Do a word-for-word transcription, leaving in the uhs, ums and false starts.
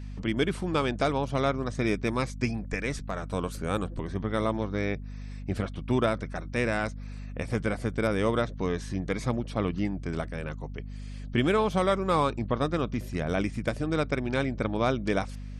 Primero y fundamental, vamos a hablar de una serie de temas de interés para todos los ciudadanos, porque siempre que hablamos de infraestructuras, de carreteras, etcétera, etcétera, de obras, pues interesa mucho al oyente de la cadena COPE. Primero vamos a hablar de una importante noticia, la licitación de la terminal intermodal de la